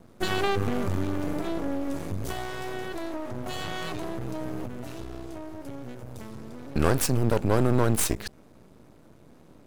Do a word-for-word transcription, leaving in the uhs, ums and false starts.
neunzehnhundertneunundneunzig